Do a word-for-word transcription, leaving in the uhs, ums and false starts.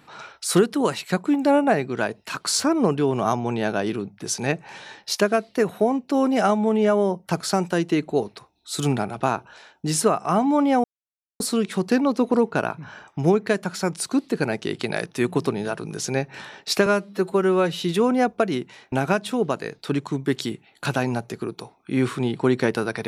それとは比較にならないぐらいたくさんの量のアンモニアがいるんですね。したがって本当にアンモニアをたくさん炊いていこうとするならば、実はアンモニアをする拠点のところからもう一回たくさん作っていかなきゃいけないということになるんですね。したがってこれは非常にやっぱり長丁場で取り組むべき課題になってくるというふうにご理解いただければ